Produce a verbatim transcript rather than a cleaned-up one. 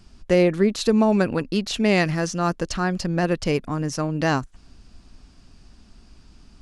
They had reached a moment when each man has not the time to meditate on his own death.